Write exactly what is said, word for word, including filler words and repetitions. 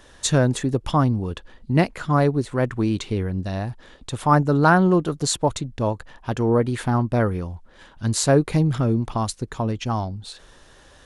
Turn through the pine wood, neck high with red weed here and there, to find the landlord of the Spotted Dog had already found burial, and so came home past the College Arms.